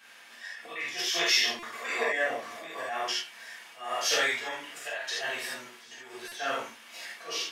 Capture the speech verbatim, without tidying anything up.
Okay, just switch it on completely in or completely out, uh, so you don't affect anything to do with the tone. Because